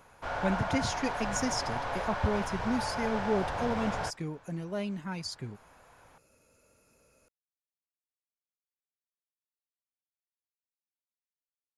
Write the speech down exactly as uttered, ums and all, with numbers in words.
When the district existed, it operated Museo Wood Elementary School and Elaine High School.